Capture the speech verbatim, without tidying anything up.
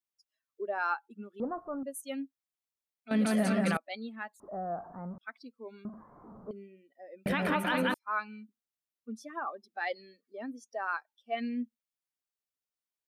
oder ignorieren das so ein bisschen. Und, und ähm, genau, Benny hat äh, ein Praktikum in, äh, im Krankenhaus angefangen. Und ja, und die beiden lernen sich da kennen.